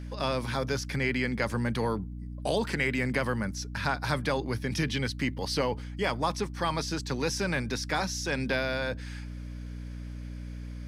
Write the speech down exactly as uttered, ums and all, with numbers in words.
of how this Canadian government, or all Canadian governments, ha- have dealt with Indigenous people. So, yeah, lots of promises to listen and discuss and... Uh,